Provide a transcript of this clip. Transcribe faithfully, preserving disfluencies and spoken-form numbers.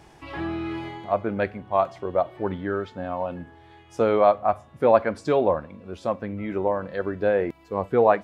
I've been making pots for about forty years now, and so I, I feel like I'm still learning. There's something new to learn every day. So I feel like